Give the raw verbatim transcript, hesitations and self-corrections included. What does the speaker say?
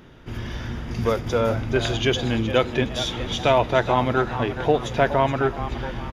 But uh, this is just an inductance style tachometer, a pulse tachometer.